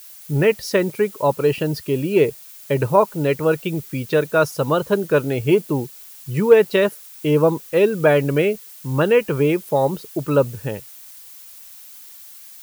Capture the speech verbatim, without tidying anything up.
Net centric operations के लिए ad hoc networking feature का समर्थन करने हेतु यूएचएफ एवं एल बैंड में मनेट वेव फॉर्म्स उपलब्ध हैं।